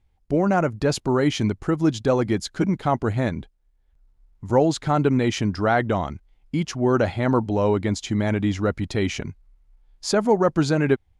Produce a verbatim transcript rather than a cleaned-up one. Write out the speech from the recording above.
Born out of desperation the privileged delegates couldn't comprehend. Vroll's condemnation dragged on, each word a hammer blow against humanity's reputation. Several representatives